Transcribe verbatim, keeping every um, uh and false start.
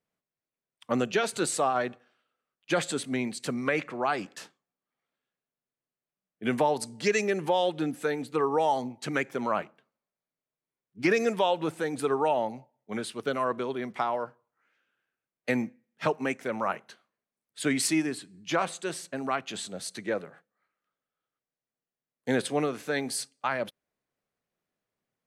On the justice side, justice means to make right. It involves getting involved in things that are wrong to make them right. Getting involved with things that are wrong when it's within our ability and power and help make them right. So you see this justice and righteousness together. And it's one of the things I have